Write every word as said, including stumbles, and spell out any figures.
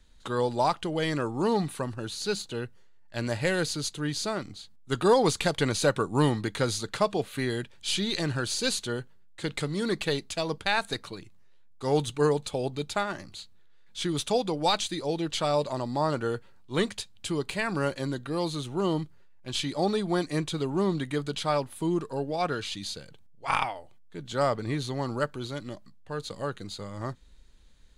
girl locked away in a room from her sister and the Harris's three sons. The girl was kept in a separate room because the couple feared she and her sister could communicate telepathically, Goldsboro told the Times. She was told to watch the older child on a monitor linked to a camera in the girls' room, and she only went into the room to give the child food or water, she said. Wow, good job. And he's the one representing parts of Arkansas, huh?